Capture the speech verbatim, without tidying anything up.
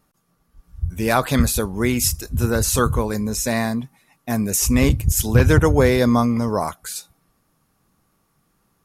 The alchemist erased the circle in the sand, and the snake slithered away among the rocks.